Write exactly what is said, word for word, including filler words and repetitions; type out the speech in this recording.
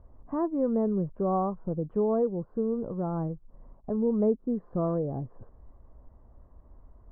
Have your men withdraw, for the joy will soon arrive, and will make you sorry, I suspect.